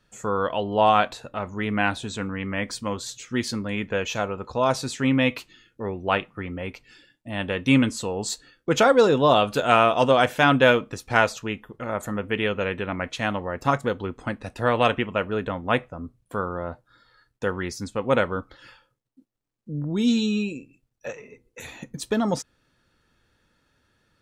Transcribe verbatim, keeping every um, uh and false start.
for a lot of remasters and remakes, most recently the Shadow of the Colossus remake, or Light remake, and uh, Demon's Souls, which I really loved, uh, although I found out this past week uh, from a video that I did on my channel where I talked about Bluepoint that there are a lot of people that really don't like them for uh, their reasons, but whatever. We... It's been almost...